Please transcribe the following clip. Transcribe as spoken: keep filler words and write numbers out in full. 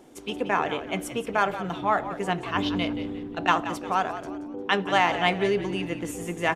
speak about it and speak about it from the heart because I'm passionate about this product. I'm glad, and I really believe that this is exactly